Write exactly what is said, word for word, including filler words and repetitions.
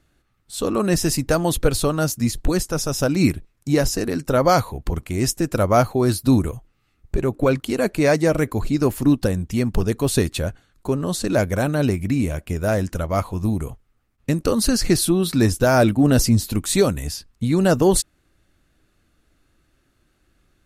Solo necesitamos personas dispuestas a salir y hacer el trabajo, porque este trabajo es duro. Pero cualquiera que haya recogido fruta en tiempo de cosecha, conoce la gran alegría que da el trabajo duro. Entonces Jesús les da algunas instrucciones y una dosis